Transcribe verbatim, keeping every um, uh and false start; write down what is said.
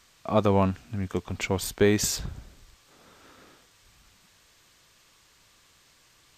other one, let me go control space.